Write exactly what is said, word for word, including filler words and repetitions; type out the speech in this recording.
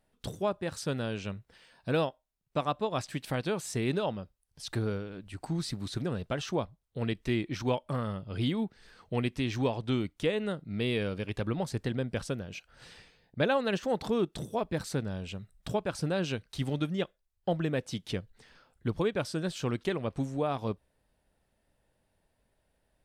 trois personnages. Alors, par rapport à Street Fighter, c'est énorme. Parce que, du coup, si vous vous souvenez, on n'avait pas le choix. On était joueur un, Ryu. On était joueur deux, Ken. Mais euh, véritablement, c'était le même personnage. Mais là, on a le choix entre trois personnages. Trois personnages qui vont devenir emblématiques. Le premier personnage sur lequel on va pouvoir